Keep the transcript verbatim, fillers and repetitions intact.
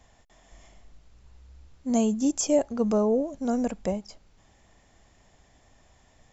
найдите гбу номер пять